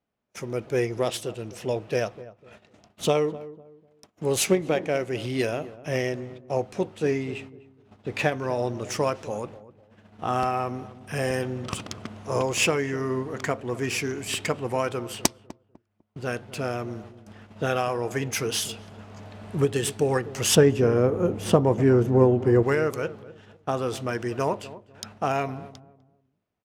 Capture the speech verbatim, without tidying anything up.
from it being rusted and flogged out. So we'll swing back over here and I'll put the, the camera on the tripod um, and I'll show you a couple of issues, a couple of items that, um, that are of interest with this boring procedure. Some of you will be aware of it, others maybe not. Um,